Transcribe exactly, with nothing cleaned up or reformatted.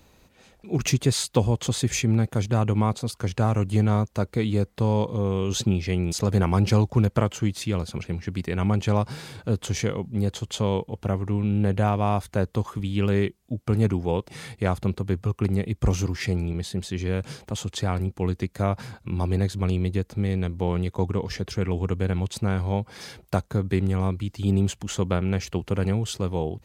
Určitě z toho, co si všimne každá domácnost, každá rodina, tak je to uh, snížení slevy na manželku nepracující, ale samozřejmě může být i na manžela, což je něco, co opravdu nedává v této chvíli úplně důvod. Já v tomto bych byl klidně i pro zrušení. Myslím si, že ta sociální politika maminek s malými dětmi nebo někoho, kdo ošetřuje dlouhodobě nemocného, tak by měla být jiným způsobem než touto daňovou slevou.